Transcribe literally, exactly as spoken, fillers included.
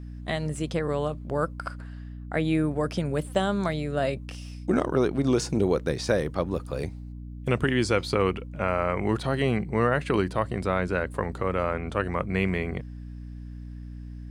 and Z K Rollup work? Are you working with them? Are you like... We're not really... We listen to what they say publicly. In a previous episode, uh, we were talking... We were actually talking to Isaac from Coda and talking about naming.